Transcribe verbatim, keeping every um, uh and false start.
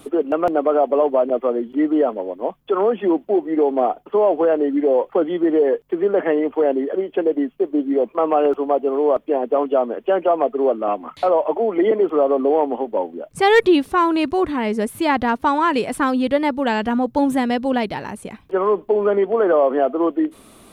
အတွက်နံပါတ်နံပါတ်ကဘယ်လောက်ပါညာဆိုတော့ရေးပေးရမှာပေါ့နော်ကျွန်တော်တို့ရှိကိုပို့ပြီးတော့မှအစိုးရဖွဲ့ရနေပြီးတော့ဖွဲ့ပြီးပေးတဲ့စစ်စစ်လက်ခံရေးဖွဲ့ရနေအဲ့ဒီချက်လက်တွေစစ်ပြီးပြီးတော့မှန်ပါတယ်ဆိုမှကျွန်တော်တို့ကပြန်အကြောင်းကြားမယ်အကြောင်းကြားမှသူတို့ကလာမှာအဲ့တော့အခုလေးရက်နေဆိုတာတော့လုံးဝမဟုတ်ပါဘူးဗျဆရာတို့ဒီဖောင်နေပို့ထားတယ်ဆိုဆရာဒါဖောင်ကလေအဆောင်ရေတွက်နဲ့ပို့လာတာဒါမှမဟုတ်ပုံစံပဲပို့လိုက်တာလားဆရာကျွန်တော်တို့ပုံစံတွေပို့လိုက်တာပါဗျာသူတို့ဒီ